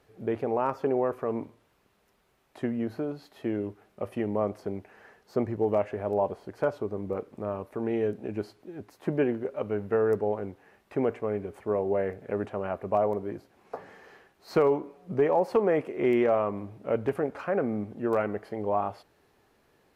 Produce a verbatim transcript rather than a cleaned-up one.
They can last anywhere from two uses to a few months, and some people have actually had a lot of success with them, but uh, for me it, it just it's too big of a variable and too much money to throw away every time I have to buy one of these. So they also make a, um, a different kind of Uri mixing glass.